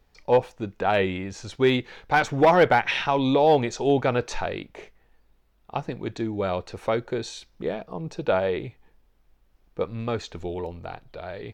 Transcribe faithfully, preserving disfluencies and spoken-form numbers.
of the days, as we perhaps worry about how long it's all going to take, I think we'd do well to focus, yeah, on today, but most of all on that day.